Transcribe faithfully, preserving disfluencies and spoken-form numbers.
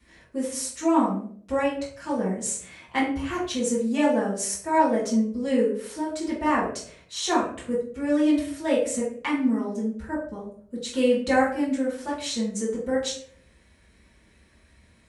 with strong, bright colours, and patches of yellow, scarlet, and blue floated about, shot with brilliant flakes of emerald and purple, which gave darkened reflections of the birch